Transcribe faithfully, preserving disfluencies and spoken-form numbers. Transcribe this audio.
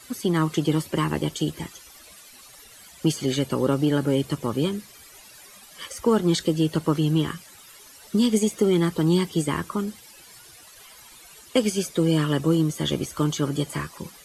Musí naučiť rozprávať a čítať. Myslíš, že to urobí, lebo jej to poviem? Skôr, než keď jej to poviem ja. Neexistuje na to nejaký zákon? Existuje, ale bojím sa, že by skončil v decáku.